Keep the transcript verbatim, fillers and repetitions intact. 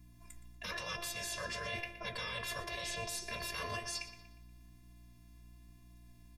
Epilepsy Surgery, a guide for patients and families.